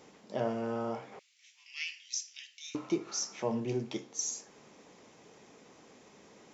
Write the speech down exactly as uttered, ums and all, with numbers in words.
Uh, for mine is I T tips from Bill Gates.